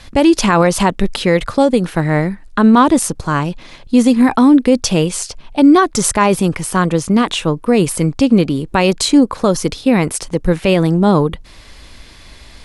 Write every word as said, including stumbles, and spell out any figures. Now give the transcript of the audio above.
Betty Towers had procured clothing for her, a modest supply, using her own good taste and not disguising Cassandra's natural grace and dignity by a too close adherence to the prevailing mode.